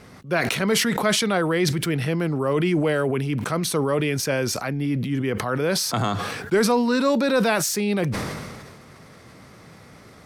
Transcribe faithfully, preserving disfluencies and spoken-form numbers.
that chemistry question I raised between him and Rhodey, where when he comes to Rhodey and says, I need you to be a part of this, uh-huh. there's a little bit of that scene